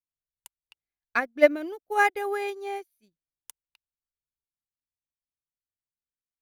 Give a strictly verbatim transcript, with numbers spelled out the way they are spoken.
Agblemenuku aɖewoe nye esi.